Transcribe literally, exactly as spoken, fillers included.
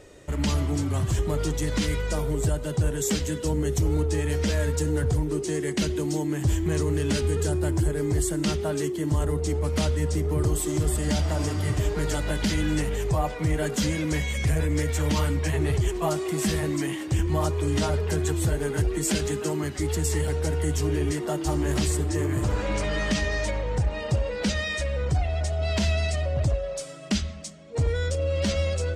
मांगूंगा मैं तुझे देखता हूँ ज्यादातर सजदों में, चूमू तेरे पैर जन्नत ढूंढू तेरे कदमों में। मैं रोने लग जाता घर में सन्नाटा लेके, माँ रोटी पका देती पड़ोसियों से आटा लेके। मैं जाता खेलने बाप मेरा जेल में, घर में जवान बहने बात थी सहन में। माँ तू याद कर जब सर रखती सजदों में, पीछे से हक करके झूले लेता था मैं हंसते हुए।